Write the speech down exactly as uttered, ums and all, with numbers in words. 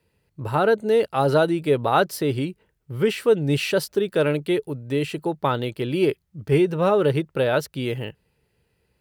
भारत ने आज़ादी के बाद से ही विश्व निःशस्त्रीकरण के उद्देश्य को पाने के लिए भेदभाव रहित प्रयास किए हैं।